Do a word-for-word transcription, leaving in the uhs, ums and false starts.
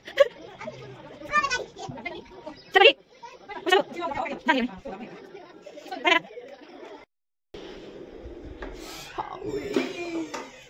好累。